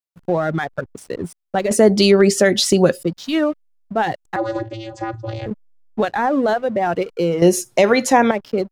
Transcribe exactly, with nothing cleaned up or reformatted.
for my purposes. Like I said, do your research, see what fits you. But I went with the Utah plan. What I love about it is every time my kids